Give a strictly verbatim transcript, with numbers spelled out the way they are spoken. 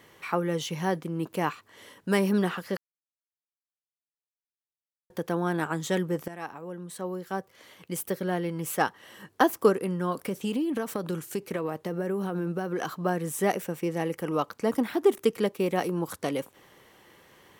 حول جهاد النكاح. ما يهمنا حقيقة تتوانى عن جلب الذرائع والمسوغات لاستغلال النساء. أذكر أنه كثيرين رفضوا الفكرة واعتبروها من باب الأخبار الزائفة في ذلك الوقت، لكن حضرتك لك رأي مختلف.